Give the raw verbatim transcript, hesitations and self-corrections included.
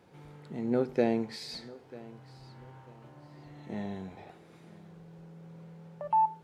and no thanks, and